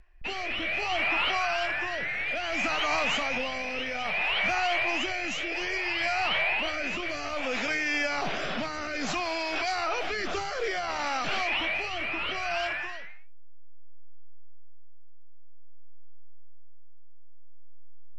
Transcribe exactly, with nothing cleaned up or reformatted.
Porco, porco, porco! Essa nossa glória! Vamos este dia! Mais uma alegria! Mais uma vitória! Porco, porco, porco!